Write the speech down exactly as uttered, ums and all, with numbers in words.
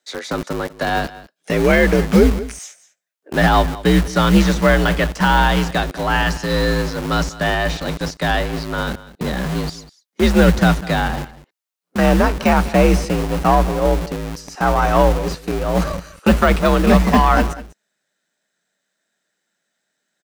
or something like that. They wear the boots. They have boots on. He's just wearing like a tie. He's got glasses, a mustache. Like this guy, he's not, yeah, he's he's no tough guy. Man, that cafe scene with all the old dudes is how I always feel whenever I go into a bar.